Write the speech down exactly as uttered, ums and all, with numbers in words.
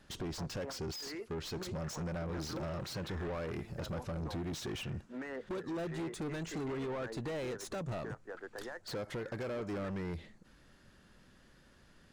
space in Texas for six months, and then I was uh, sent to Hawaii as my final duty station. What led you to eventually where you are today at StubHub? So after I got out of the Army,